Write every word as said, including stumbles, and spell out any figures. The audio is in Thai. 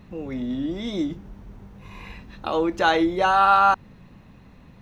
หุยเอาใจยาก